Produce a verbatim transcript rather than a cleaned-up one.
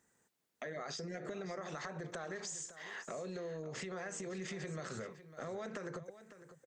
ايوه، عشان انا كل ما اروح لحد بتاع لبس اقول له في مقاس، يقول لي في في المخزن. هو انت اللي كنت